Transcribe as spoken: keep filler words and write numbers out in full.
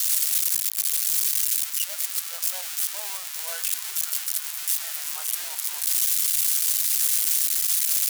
Сейчас я предоставлю слово желающим выступить с размещением мотивов в творчестве.